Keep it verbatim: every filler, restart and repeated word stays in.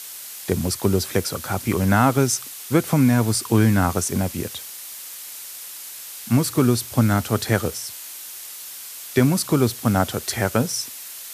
Der Musculus flexor carpi ulnaris wird vom Nervus ulnaris innerviert. Musculus pronator teres. Der Musculus pronator teres